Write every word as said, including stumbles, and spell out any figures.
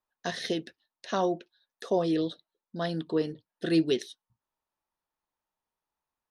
Achub pawb coel maengwyn friwydd.